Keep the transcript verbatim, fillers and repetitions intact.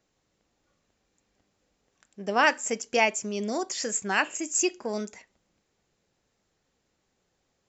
двадцать пять минут шестнадцать секунд